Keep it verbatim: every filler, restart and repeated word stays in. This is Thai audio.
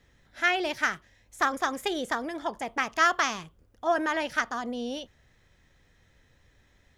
ให้เลยค่ะสองสองสี่ สองหนึ่งหก เจ็ดแปดเก้าแปดโอนมาเลยค่ะตอนนี้